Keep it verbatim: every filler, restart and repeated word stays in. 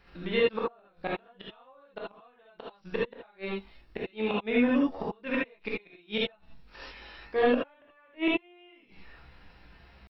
ਵੀ ਜੇ ਕਹਿੰਦਾ ਜਾਓ ਦਫਾ ਦੱਸ ਦੇ ਜਾ ਕੇ ਤੇਰੀ ਮੰਮੀ ਮੈਨੂੰ ਖੁਦ ਵੇਖ ਕੇ ਗਈ ਆ। ਕਹਿੰਦਾ